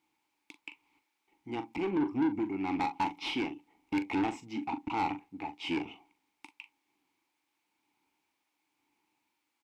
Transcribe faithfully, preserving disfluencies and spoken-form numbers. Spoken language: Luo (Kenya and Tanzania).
Nyathino nobedo namba achiel e klas ji apar gachiel.